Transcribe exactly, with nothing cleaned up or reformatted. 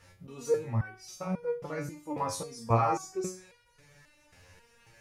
dos animais, tá? Então traz informações básicas